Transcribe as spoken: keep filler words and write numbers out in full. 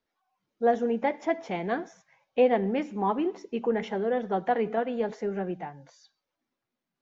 Les unitats txetxenes eren més mòbils i coneixedores del territori i els seus habitants.